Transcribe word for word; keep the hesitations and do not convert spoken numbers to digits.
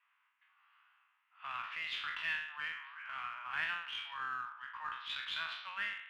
Uh, feeds for ten re uh, items were recorded successfully.